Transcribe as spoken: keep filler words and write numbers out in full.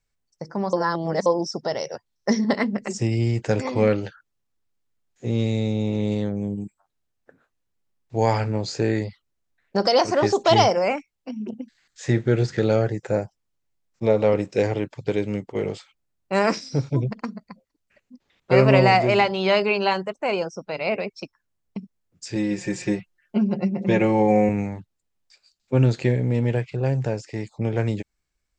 Es como su glamour, es todo un superhéroe. Sí, tal cual. Em, buah, no sé, No quería ser porque un es que, superhéroe, ¿eh? sí, pero es que la varita, la, la varita de Harry Potter es muy poderosa. Oye, Pero pero el, no, a- yo, el anillo de Green Lantern sería un superhéroe, chico. sí, sí, sí. Pero, bueno, es que mi- mira que la ventaja es que con el anillo